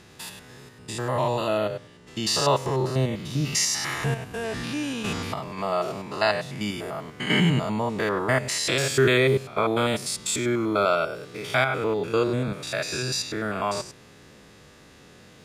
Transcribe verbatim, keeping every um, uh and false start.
These are all, uh, these self-proclaimed geeks. I'm, uh, I'm glad to be, um, among their ranks. Yesterday, I went to, uh, the Capitol building in Texas here in Austin.